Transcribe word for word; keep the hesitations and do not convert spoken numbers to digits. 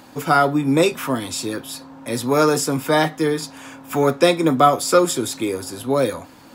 with how we make friendships, as well as some factors for thinking about social skills as well.